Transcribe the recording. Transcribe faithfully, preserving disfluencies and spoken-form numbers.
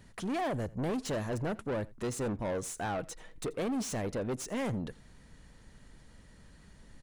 Clear that nature has not worked this impulse out to any sight of its end.